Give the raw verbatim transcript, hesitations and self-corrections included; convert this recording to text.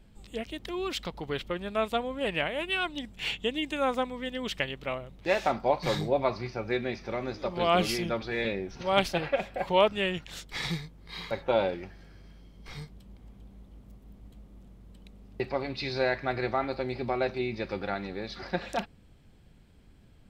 Jakie ty łóżko kupujesz? Pewnie na zamówienia. Ja nie mam nigdy, ja nigdy na zamówienie łóżka nie brałem. Nie tam po co? Głowa zwisa z jednej strony, stopy z drugiej, dobrze jest. Właśnie, chłodniej. Tak, tak. I powiem ci, że jak nagrywamy, to mi chyba lepiej idzie to granie, wiesz?